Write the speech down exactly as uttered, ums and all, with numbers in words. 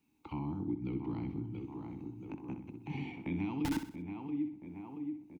Car with no driver, no driver, no driver. And how will you, and how will you, and how will you, and